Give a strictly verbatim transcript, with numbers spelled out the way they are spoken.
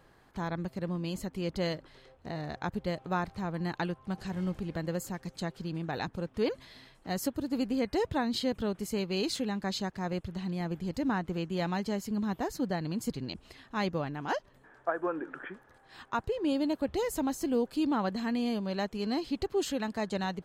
ආරම්භ කරමු මේ සතියේට අපිට වාර්තා වන අලුත්ම කරුණු පිළිබඳව සාකච්ඡා කිරීමේ බලාපොරොත්තු වෙන සුපුරුදු විදිහට ප්‍රංශ ප්‍රවෘත්ති සේවයේ ශ්‍රී ලංකා ශාඛාවේ ප්‍රධානියා විදිහට මාධ්‍යවේදී අමල් ජයසිංහ මහතා සූදානමින් සිටින්නේ. ආයුබෝවන් අමල්. ආයුබෝවන් රුක්ෂි. අපි මේ වෙනකොට සමස්ත ලෝකීයම අවධානය යොමු වෙලා තියෙන හිටපු ශ්‍රී ලංකා ජනාධිපති